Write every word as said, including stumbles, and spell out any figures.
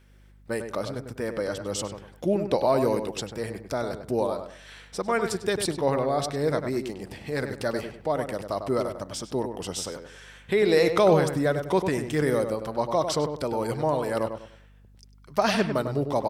Veikkaisin, että T P S myös on kuntoajoituksen tehnyt tälle puolelle. Sä mainitsit Tepsin kohdalla äsken eräviikingit. Ervi kävi pari kertaa pyörättämässä Turkkusessa ja heille ei kauheasti jäänyt kotiin kirjoiteltavaa kaksi ottelua ja maaliero. Vähemmän mukava